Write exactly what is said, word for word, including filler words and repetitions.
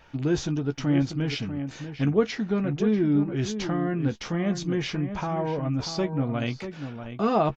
listen to the transmission. And what you're going to do is turn the transmission power on the signal link up